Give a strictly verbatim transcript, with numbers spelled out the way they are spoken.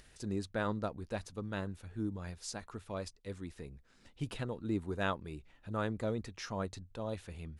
destiny is bound up with that of a man for whom I have sacrificed everything. He cannot live without me, and I am going to try to die for him.